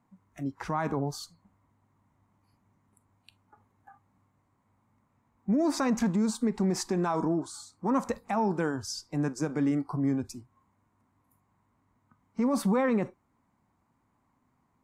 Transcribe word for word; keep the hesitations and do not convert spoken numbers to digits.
And he cried also. Musa introduced me to Mister Nowruz, one of the elders in the Dzebelin community. He was wearing a